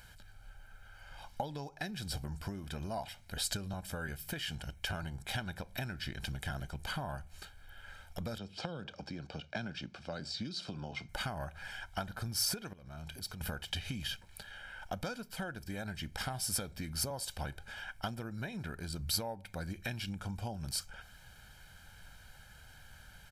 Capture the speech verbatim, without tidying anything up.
Although engines have improved a lot, they're still not very efficient at turning chemical energy into mechanical power. About a third of the input energy provides useful motive power, and a considerable amount is converted to heat. About a third of the energy passes out the exhaust pipe, and the remainder is absorbed by the engine components.